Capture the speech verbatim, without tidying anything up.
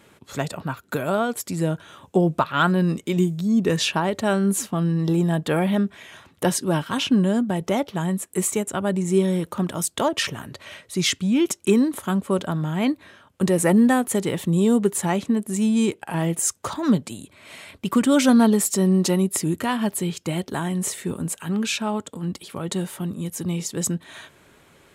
vielleicht auch nach Girls, dieser urbanen Elegie des Scheiterns von Lena Durham. Das Überraschende bei Deadlines ist jetzt aber, die Serie kommt aus Deutschland. Sie spielt in Frankfurt am Main und der Sender Z D F Neo bezeichnet sie als Comedy. Die Kulturjournalistin Jenny Zülker hat sich Deadlines für uns angeschaut und ich wollte von ihr zunächst wissen,